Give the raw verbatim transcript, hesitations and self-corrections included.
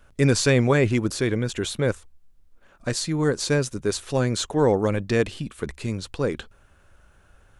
In the same way he would say to Mister Smith, "I see where it says that this flying squirrel run a dead heat for the king's plate."